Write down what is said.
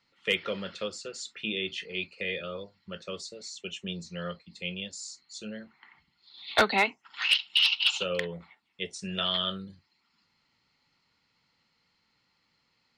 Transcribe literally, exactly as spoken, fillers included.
Phacomatosis, P H A K O, matosis, which means neurocutaneous syndrome. Okay. So it's non